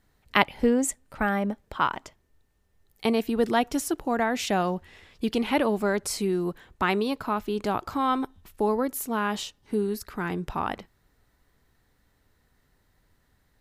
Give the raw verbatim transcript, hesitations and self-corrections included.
at Whose Crime Pod. And if you would like to support our show, you can head over to buymeacoffee.com forward slash Whose Crime Pod.